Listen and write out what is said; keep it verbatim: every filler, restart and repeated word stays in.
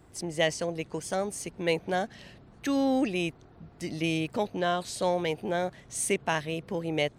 L'optimisation de l'éco-centre, c'est que maintenant, tous les, les conteneurs sont maintenant séparés pour y mettre